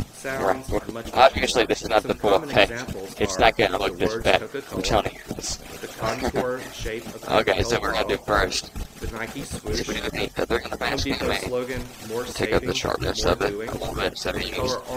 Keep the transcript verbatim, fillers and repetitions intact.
sounds are much obviously this is not the full effect. It's not going to look this bad. I'm telling you this. The contour shape of okay, so we're going to do first. The Nike swoosh. So we do the paint feather and the mask anyway. Slogan, more take up the sharpness of it a little bit so that you